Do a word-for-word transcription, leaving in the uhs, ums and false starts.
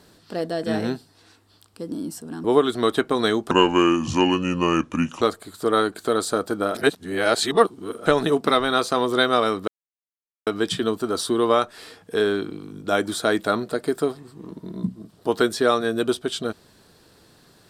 predať mm-hmm. aj keď nie sú v rámci. Hovorili sme o tepelnej úprave. Zelenina je príklad, ktorá, ktorá sa teda je asi veľmi upravená samozrejme, ale väčšinou teda surová. E, nájdu sa aj tam takéto potenciálne nebezpečné?